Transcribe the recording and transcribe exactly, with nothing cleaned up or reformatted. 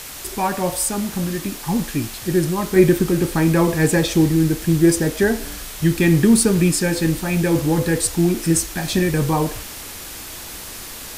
It's part of some community outreach. It is not very difficult to find out, as I showed you in the previous lecture. You can do some research and find out what that school is passionate about.